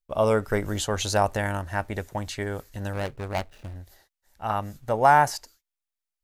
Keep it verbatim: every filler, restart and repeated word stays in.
other great resources out there, and I'm happy to point you in the right direction. Um, the last